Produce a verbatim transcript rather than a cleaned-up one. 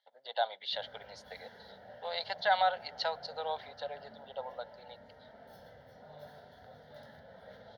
যেটা আমি বিশ্বাস করি নিজ থেকে। তো এই ক্ষেত্রে আমার ইচ্ছা হচ্ছে ধরো ফিউচারে যে তুমি যেটা বললা ক্লিনিক